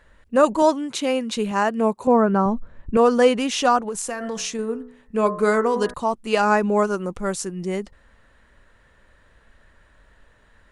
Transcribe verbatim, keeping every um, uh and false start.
No golden chain she had, nor coronal, nor lady shod with sandal shoon, nor girdle that caught the eye more than the person did.